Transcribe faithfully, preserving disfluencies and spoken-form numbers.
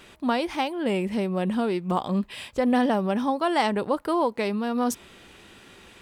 mấy tháng liền thì mình hơi bị bận, cho nên là mình không có làm được bất cứ một kỳ memo.